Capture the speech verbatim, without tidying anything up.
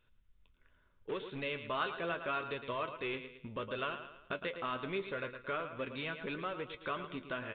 ਉਸ ਨੇ ਬਾਲ ਕਲਾਕਾਰ ਦੇ ਤੌਰ 'ਤੇ 'ਬਦਲਾ' ਅਤੇ 'ਆਦਮੀ ਸੜਕ ਕਾ' ਵਰਗੀਆਂ ਫਿਲਮਾਂ ਵਿੱਚ ਕੰਮ ਕੀਤਾ ਹੈ।